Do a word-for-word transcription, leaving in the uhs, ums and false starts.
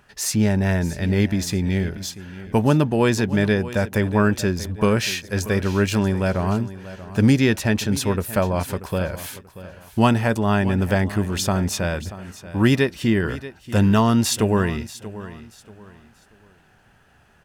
C N N and A B C News. But when the boys admitted that they weren't as Bush as they'd originally let on, the media attention sort of fell off a cliff. One headline in the Vancouver Sun said, "Read it here, the non-story."